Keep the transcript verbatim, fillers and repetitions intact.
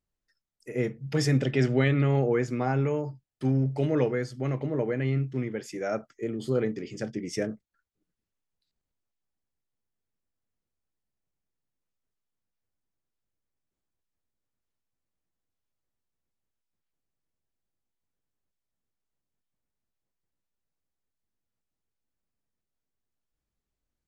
Eh, pues entre que es bueno o es malo, ¿tú cómo lo ves? Bueno, ¿cómo lo ven ahí en tu universidad el uso de la inteligencia artificial?